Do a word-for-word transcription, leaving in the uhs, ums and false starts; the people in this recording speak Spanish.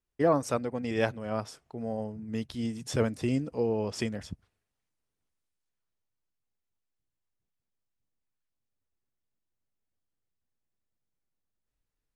ir avanzando con ideas nuevas como Mickey diecisiete o Sinners.